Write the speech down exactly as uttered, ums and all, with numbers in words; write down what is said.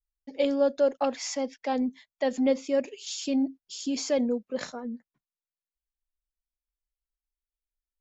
aelod o'r orsedd gan ddefnyddio'r llysenw Brychan.